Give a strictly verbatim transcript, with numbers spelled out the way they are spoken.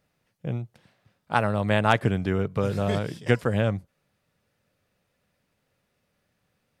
And I don't know, man, I couldn't do it, but uh, yeah. Good for him.